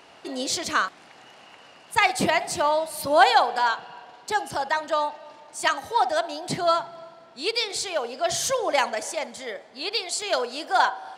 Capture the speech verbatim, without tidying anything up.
印尼市场在全球所有的政策当中，想获得名车，一定是有一个数量的限制，一定是有一个